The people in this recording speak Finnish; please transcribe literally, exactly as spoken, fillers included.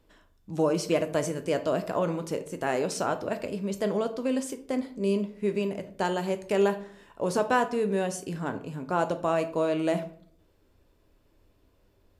voisi viedä, tai sitä tietoa ehkä on, mutta se, sitä ei ole saatu ehkä ihmisten ulottuville sitten niin hyvin, että tällä hetkellä osa päätyy myös ihan, ihan kaatopaikoille.